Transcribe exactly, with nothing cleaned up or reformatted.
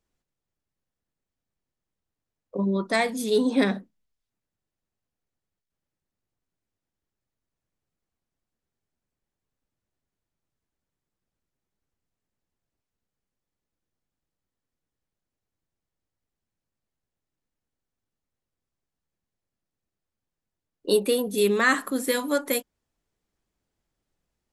Ô, tadinha. Entendi. Marcos, eu vou ter